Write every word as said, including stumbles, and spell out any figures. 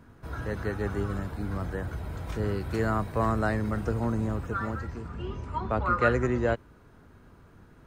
ਅੱਗੇ ਅੱਗੇ ਦੇਖਦੇ ਕੀ ਬਣਦਾ ਤੇ ਕਿ ਆਪਾਂ ਅਲਾਈਨਮੈਂਟ ਦਿਖਾਉਣੀ ਆ ਉੱਥੇ ਪਹੁੰਚ ਕੇ। ਬਾਕੀ ਕੈਲਗਰੀ ਜਾ